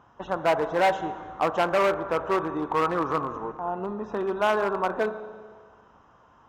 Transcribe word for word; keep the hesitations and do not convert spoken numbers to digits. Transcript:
شم دا چې راشي او چاندا ورکړي تر څو د کورنۍ ژوند وژغوري. نوم مې سید الله دی او د مرکز